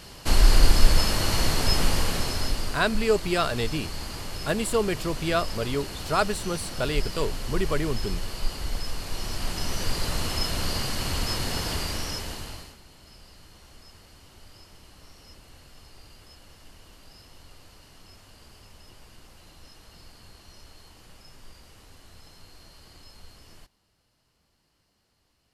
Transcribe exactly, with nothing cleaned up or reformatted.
Amblyopia అనేది anisometropia మరియు strabismus కలయికతో ముడిపడి ఉంటుంది.